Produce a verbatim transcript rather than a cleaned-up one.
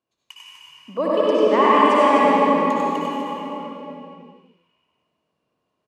Bokiti na ya ja ne.